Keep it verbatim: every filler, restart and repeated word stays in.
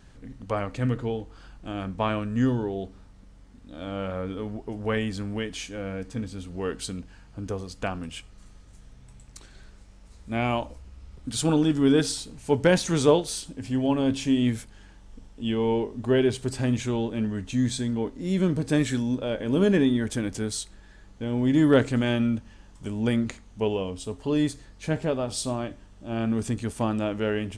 biochemical, uh, bioneural uh, w ways in which uh, tinnitus works and, and does its damage. Now, just want to leave you with this. For best results, if you want to achieve your greatest potential in reducing or even potentially uh, eliminating your tinnitus, then we do recommend the link below. So please check out that site, and we think you'll find that very interesting.